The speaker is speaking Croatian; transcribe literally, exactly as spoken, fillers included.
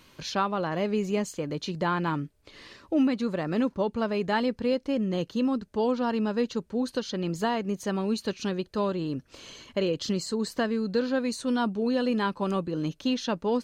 vršavala revizija sljedećih dana. U međuvremenu poplave i dalje prijete nekim od požarima već opustošenim zajednicama u istočnoj Viktoriji. Riječni sustavi u državi su nabujali nakon obilnih kiša